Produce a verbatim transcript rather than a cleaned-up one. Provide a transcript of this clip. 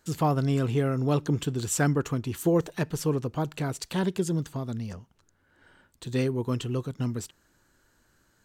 This is Father Neil here, and welcome to the December twenty-fourth episode of the podcast Catechism with Father Neil. Today we're going to look at Numbers